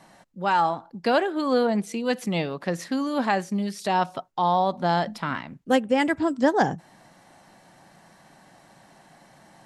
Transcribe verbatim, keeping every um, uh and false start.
Well, go to Hulu and see what's new, because Hulu has new stuff all the time. Like Vanderpump Villa.